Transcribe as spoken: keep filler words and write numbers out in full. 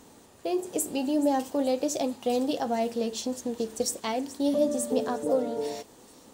friends, इस video में आपको latest and trendy abaya collections में पिक्चर्स ऐड किए हैं, जिसमें आपको